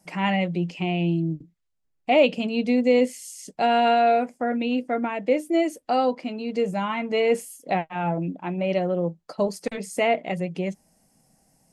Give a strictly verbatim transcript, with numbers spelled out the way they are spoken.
kind of became, hey, can you do this uh, for me for my business? Oh, can you design this? Um, I made a little coaster set as a gift